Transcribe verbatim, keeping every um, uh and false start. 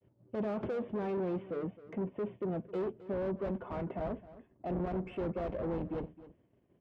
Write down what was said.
It offers nine races, consisting of eight thoroughbred contests and one purebred Arabian.